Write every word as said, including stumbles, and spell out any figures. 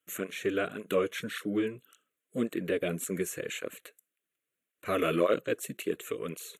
von Schiller an deutschen Schulen und in der ganzen Gesellschaft. Paula Loy rezitiert für uns.